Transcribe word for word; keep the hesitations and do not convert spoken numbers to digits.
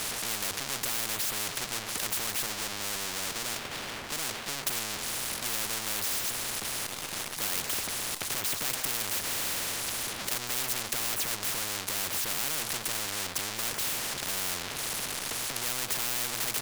you know, people die in their sleep, people unfortunately get murdered, right? They're not, they're not thinking, you know, the most, like, perspective, amazing thoughts right before their death, so I don't think that would really do much. Um, the only time I can